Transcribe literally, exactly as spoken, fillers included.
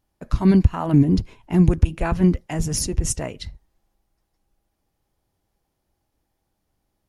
a common parliament and would be governed as a superstate.